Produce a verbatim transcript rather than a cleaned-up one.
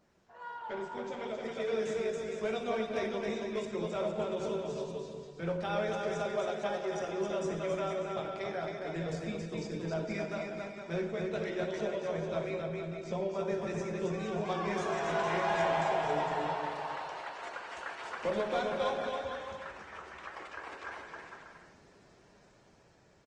Pero escúchame lo que quiero decir, fueron noventa y dos mil los que votaron por nosotros, pero cada vez que salgo a la calle, saludo a la señora parquera, el de los pistos, el de la tienda, me doy cuenta que ya no somos noventa mil, somos más de trescientos mil humangueses que creemos en nosotros. Por lo tanto,